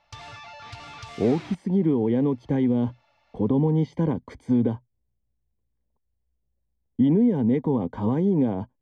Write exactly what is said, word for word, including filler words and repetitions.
大きすぎる親の期待は子供にしたら苦痛だ。犬や猫は可愛いが、